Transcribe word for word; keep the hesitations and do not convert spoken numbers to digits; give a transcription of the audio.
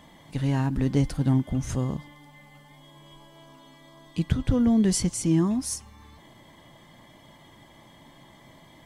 agréable d'être dans le confort. Et tout au long de cette séance,